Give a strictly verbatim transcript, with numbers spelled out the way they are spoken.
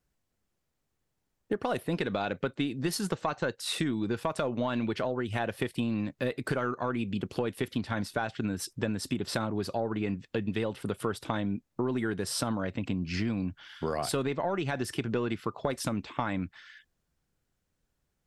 They're probably thinking about it, but the this is the Fatah two. The Fatah one, which already had a fifteen, uh, it could already be deployed fifteen times faster than, this, than the speed of sound, was already in, unveiled for the first time earlier this summer, I think in June. Right. So they've already had this capability for quite some time.